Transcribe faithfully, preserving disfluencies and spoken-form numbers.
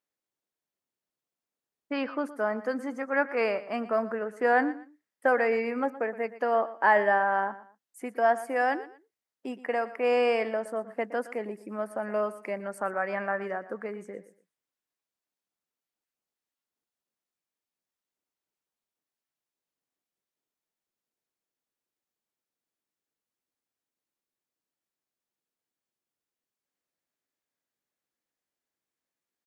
Sí, justo. Entonces yo creo que en conclusión sobrevivimos perfecto a la situación y creo que los objetos que elegimos son los que nos salvarían la vida. ¿Tú qué dices?